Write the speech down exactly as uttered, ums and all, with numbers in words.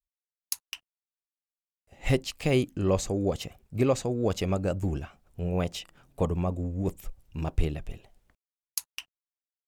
H K loso wuoche. Giloso wuoche mag adhula, ng'wech kod mag wuoth mapile pile.